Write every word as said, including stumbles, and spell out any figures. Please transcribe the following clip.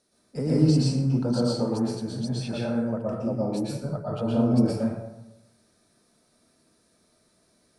Ells i cinc diputats laboristes més deixaren el Partit Laborista acusant-lo de ple.